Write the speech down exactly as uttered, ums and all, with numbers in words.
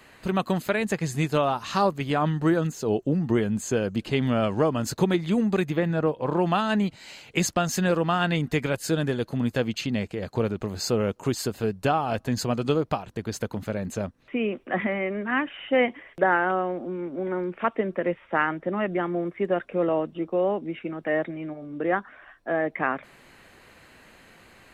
Prima conferenza che si intitola How the Umbrians o Umbrians Became Romans, come gli Umbri divennero romani, espansione romana, integrazione delle comunità vicine, che è a cura del professor Christopher Dart. Insomma, da dove parte questa conferenza? Sì, eh, nasce da un, un fatto interessante. Noi abbiamo un sito archeologico vicino Terni in Umbria, eh, Car.